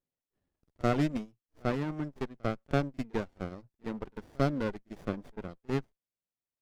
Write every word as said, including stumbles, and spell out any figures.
Kali ini, saya menceritakan tiga hal yang berkesan dari kisah inspiratif